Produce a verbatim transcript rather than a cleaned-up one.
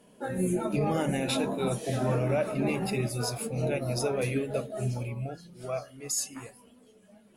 Imana yashakaga kugorora intekerezo zifunganye z'Abayuda ku murimo wa Mesiya